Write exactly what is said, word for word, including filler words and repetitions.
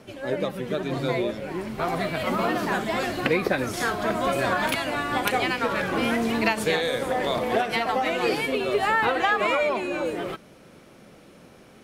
Ahí está, fíjate. Vamos, hija. De ahí salen. Mañana nos vemos. Gracias. Mañana nos vemos. Hablamos.